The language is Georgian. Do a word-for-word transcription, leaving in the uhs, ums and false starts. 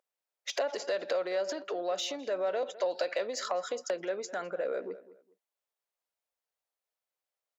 შტატის ტერიტორიაზე ტულაში მდებარეობს ტოლტეკების ხალხის ძეგლების ნანგრევები.